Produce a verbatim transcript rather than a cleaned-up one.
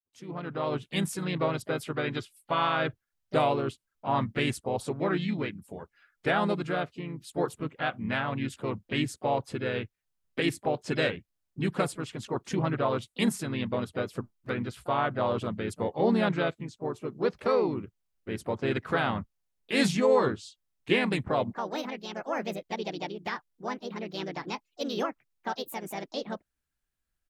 two hundred dollars instantly in bonus bets for betting just five dollars on baseball. So what are you waiting for? Download the DraftKings Sportsbook app now and use code baseball today. Baseball today. New customers can score two hundred dollars instantly in bonus bets for betting just five dollars on baseball. Only on DraftKings Sportsbook with code baseball today. The crown is yours. Gambling problem? Call one eight hundred gambler or visit w w w dot one eight hundred gambler dot net. In New York, call eight seven seven eight hope.